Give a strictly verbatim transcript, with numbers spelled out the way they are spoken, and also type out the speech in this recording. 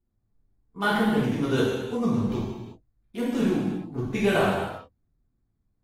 നഖം കടിക്കുന്നത് ഒന്ന് നിർത്തു. എന്തൊരു വൃത്തികേടാണ്.